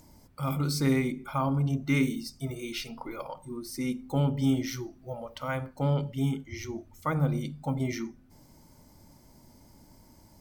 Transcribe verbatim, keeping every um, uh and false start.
How to say how many days in Haitian Creole? You will say combien jours. One more time, combien jours. Finally, combien jours?